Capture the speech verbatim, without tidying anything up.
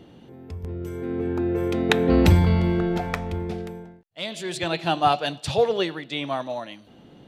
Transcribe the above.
Andrew's going to come up and totally redeem our morning.